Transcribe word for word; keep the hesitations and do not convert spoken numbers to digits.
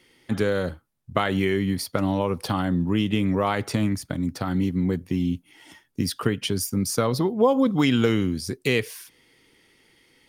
And uh, by you, you've spent a lot of time reading, writing, spending time even with the these creatures themselves. What would we lose if